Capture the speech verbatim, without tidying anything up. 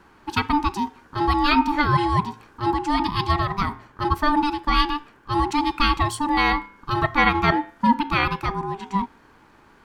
capantati omo ñanti ha o yoodi omo jooɗi e jolorgal omo fawndiri koyɗe omo jogi kaytal surnal omo tara ngam humpitaade kabaruuji joni